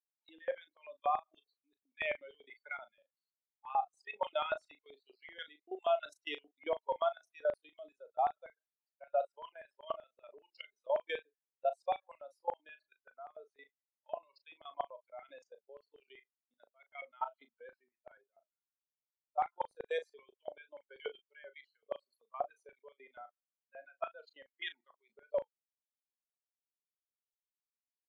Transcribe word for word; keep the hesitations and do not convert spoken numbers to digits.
ili eventualno dva put dnevno ljudi hrane. A svi monasi koji su živjeli u manastiru i oko manastira su imali zadatak kada zvone zvona za ručak, za objed, da svako na svom mjestu se nalazi, ono što ima malo hrane se posluži i na takav način preživi taj dan. Tako se desilo u tom jednom periodu pre više od osamsto dvadeset godina, da je na tadašnjem filmu, kako izgledao